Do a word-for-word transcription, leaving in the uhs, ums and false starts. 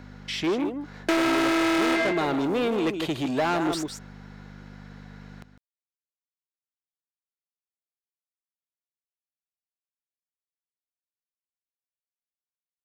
שים, את המאמינים לקהילה מוסלמית.